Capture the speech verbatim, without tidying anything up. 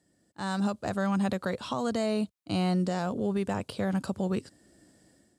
Um, hope everyone had a great holiday, and uh, we'll be back here in a couple of weeks.